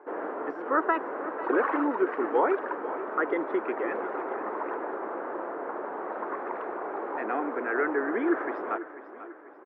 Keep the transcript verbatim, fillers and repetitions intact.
This is perfect. So let's remove the full void. I can kick again. And now I'm gonna run the real freestyle.